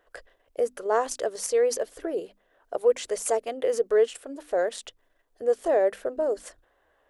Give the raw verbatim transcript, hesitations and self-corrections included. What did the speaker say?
is the last of a series of three, of which the second is abridged from the first, and the third from both.